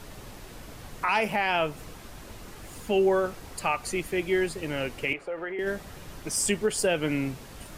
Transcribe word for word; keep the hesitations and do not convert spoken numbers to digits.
I have four Toxie figures in a case over here. The Super seven